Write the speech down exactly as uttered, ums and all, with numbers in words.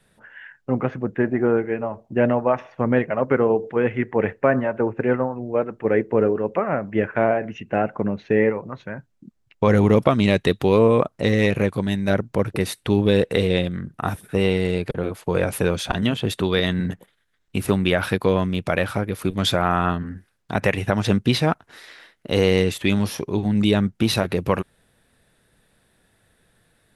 En un caso hipotético de que no, ya no vas a Sudamérica, ¿no? Pero puedes ir por España. ¿Te gustaría ir a un lugar por ahí, por Europa? Viajar, visitar, conocer o no sé. Por Europa, mira, te puedo eh, recomendar porque estuve em, hace, creo que fue hace dos años, estuve en, hice un viaje con mi pareja que fuimos a, aterrizamos en Pisa, eh, estuvimos un día en Pisa que por